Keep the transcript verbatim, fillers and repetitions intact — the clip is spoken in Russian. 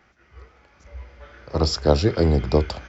расскажи анекдот